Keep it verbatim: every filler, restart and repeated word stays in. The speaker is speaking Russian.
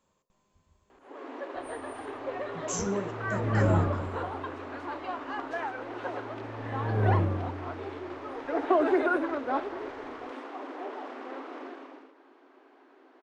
Джой, так как?